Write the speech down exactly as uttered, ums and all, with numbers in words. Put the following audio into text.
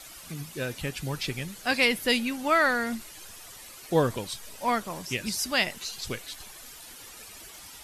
and uh, catch more chicken. Okay, so you were... Oracles. Oracles. Yes. You switched. Switched.